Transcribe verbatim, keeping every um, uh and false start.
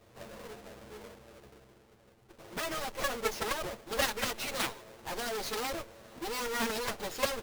Bueno, la quedan de ese lado, mirá, mirá chino, acá de ese lado, vinieron una medida especial.